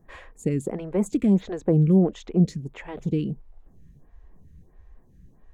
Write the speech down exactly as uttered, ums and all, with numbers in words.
says an investigation has been launched into the tragedy.